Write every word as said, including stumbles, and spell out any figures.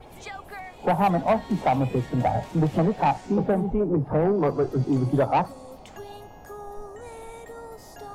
så har man også de samme effekt som dig. Hvis man ikke har en, en tone, hvor I vil give dig ret,